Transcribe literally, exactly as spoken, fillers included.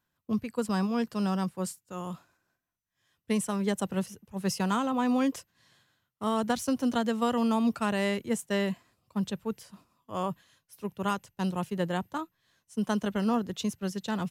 un picuț mai mult, uneori am fost uh, prinsă în viața profesională mai mult, uh, dar sunt într-adevăr un om care este conceput, uh, structurat pentru a fi de dreapta. Sunt antreprenor de cincisprezece ani, am